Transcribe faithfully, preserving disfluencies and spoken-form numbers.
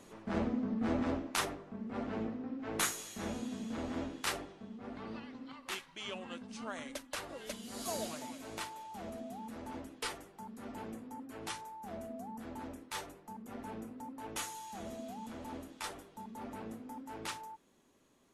It be on the track. Going.